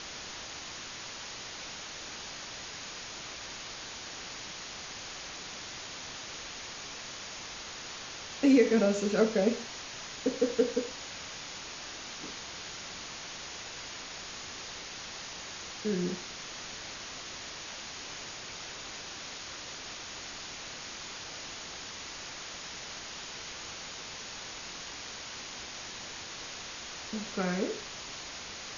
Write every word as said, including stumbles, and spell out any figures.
Ai, caraças, ok. Hum. Ok.